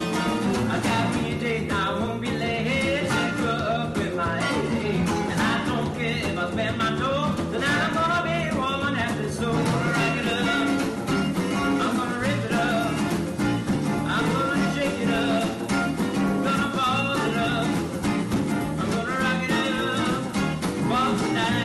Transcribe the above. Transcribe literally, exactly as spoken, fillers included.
A happy day, I won't be late to grow up with my A. And I don't care if I spend my dough, tonight I'm gonna be a woman at the store. I'm gonna rack it up, I'm gonna rip it up, I'm gonna shake it up, gonna ball it up, I'm gonna rock it up, walk the night.